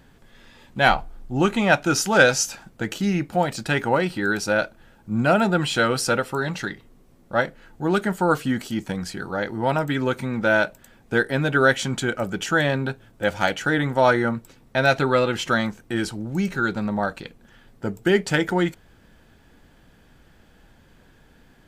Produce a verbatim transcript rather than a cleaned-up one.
Now, looking at this list, the key point to take away here is that none of them show set up for entry, right? We're looking for a few key things here, right? We want to be looking that they're in the direction to, of the trend, they have high trading volume, and that their relative strength is weaker than the market. The big takeaway